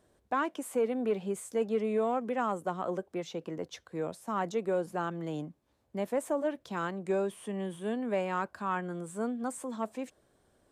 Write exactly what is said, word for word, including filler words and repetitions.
Belki serin bir hisle giriyor, biraz daha ılık bir şekilde çıkıyor. Sadece gözlemleyin. Nefes alırken göğsünüzün veya karnınızın nasıl hafif